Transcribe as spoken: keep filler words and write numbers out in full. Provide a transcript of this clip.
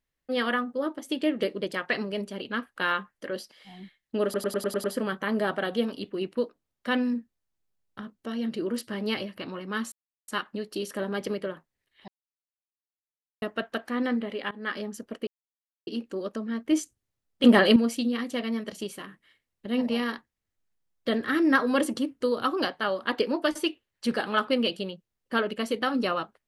Ya orang tua pasti dia udah udah capek mungkin cari nafkah, terus Hmm. ngurus ngurus rumah tangga, apalagi yang ibu-ibu kan apa yang diurus banyak ya, kayak mulai masak, nyuci segala macam itulah. Dapat tekanan dari anak yang seperti itu, otomatis tinggal emosinya aja kan yang tersisa. Kadang dia dan anak umur segitu, aku nggak tahu, adikmu pasti juga ngelakuin kayak gini. Kalau dikasih tahu jawab.